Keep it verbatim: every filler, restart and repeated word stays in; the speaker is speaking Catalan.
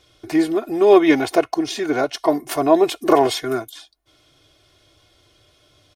magnetisme no havien estat considerats com fenòmens relacionats.